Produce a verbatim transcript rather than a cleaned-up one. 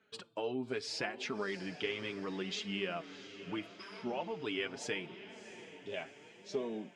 oversaturated gaming release year we've probably ever seen. Yeah. So